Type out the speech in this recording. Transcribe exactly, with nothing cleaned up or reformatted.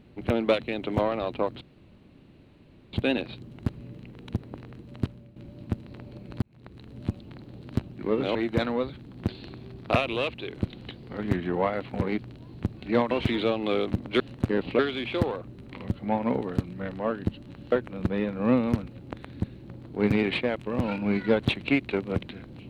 I'm coming back in tomorrow and I'll talk to Stennis. With us? No. Eat dinner with us? I'd love to. Well, your, your wife won't eat. You don't know she's on the Jer Jersey Shore. Well, come on over. And Mary Margaret's flirting with me in the room, and we need a chaperone. We got Chiquita, but uh,